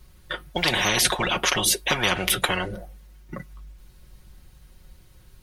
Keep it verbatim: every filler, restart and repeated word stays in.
Um den High-School-Abschluss erwerben zu können.